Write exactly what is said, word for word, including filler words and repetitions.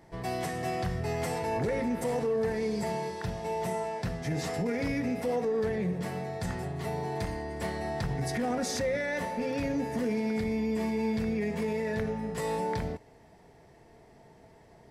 Waiting for the rain, just waiting for the rain. It's gonna set him free again.